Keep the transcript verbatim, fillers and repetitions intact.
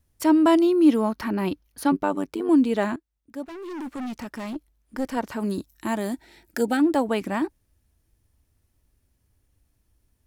चाम्बानि मिरुआव थानाय चम्पाबती मन्दिरा गोबां हिन्दुफोरनि थाखाय गोथार थावनि आरो गोबां दावबायग्रा